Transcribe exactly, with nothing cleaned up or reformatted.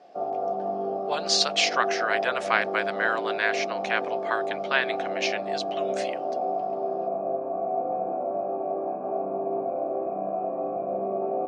One such structure identified by the Maryland National Capital Park and Planning Commission is Bloomfield.